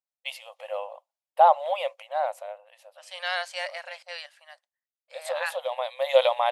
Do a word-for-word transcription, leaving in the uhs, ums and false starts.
físico, pero estaba muy empinada esa, esa subida. Sí, no, no, sí, es re heavy al final. Eso, eh, eso es lo, medio lo malo.